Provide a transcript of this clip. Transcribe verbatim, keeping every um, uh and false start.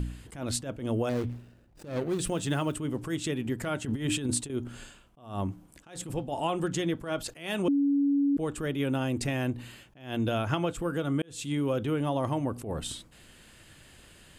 kind of stepping away. So we just want you to know how much we've appreciated your contributions to um, high school football on Virginia Preps and with Sports Radio nine ten, and uh, how much we're going to miss you uh, doing all our homework for us.